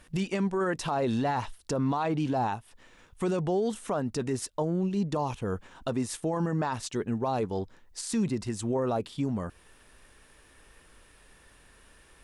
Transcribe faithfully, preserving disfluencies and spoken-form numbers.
The Emperor Tai laughed a mighty laugh, for the bold front of this only daughter of his former master and rival suited his warlike humor.